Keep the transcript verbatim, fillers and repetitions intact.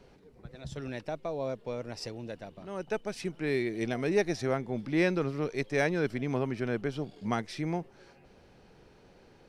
¿Va a tener solo una etapa o va a poder haber una segunda etapa? No, etapas siempre, en la medida que se van cumpliendo, nosotros este año definimos dos millones de pesos máximo.